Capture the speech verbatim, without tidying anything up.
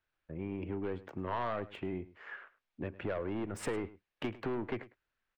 em Rio Grande do Norte, né, Piauí, não sei. O que que tu, que que